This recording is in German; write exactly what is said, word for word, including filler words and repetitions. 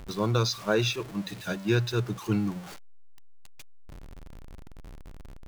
besonders reiche und detaillierte Begründungen.